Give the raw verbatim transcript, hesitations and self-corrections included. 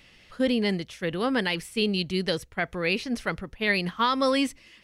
putting in the Triduum, and I've seen you do those preparations from preparing homilies